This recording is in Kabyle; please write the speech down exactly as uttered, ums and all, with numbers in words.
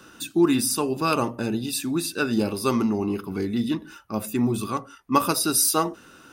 ur yessaweḍ ara ar yiswi-s ad yerẓ amennuɣ n Yiqbayliyen ɣef timmuzɣa, ma xas ass-a